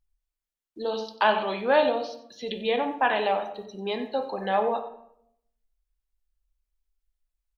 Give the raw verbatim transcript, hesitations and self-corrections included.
Los arroyuelos sirvieron para el abastecimiento con agua